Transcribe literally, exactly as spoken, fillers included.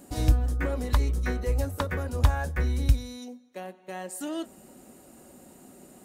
memiliki dengan sepenuh hati. Kakak suka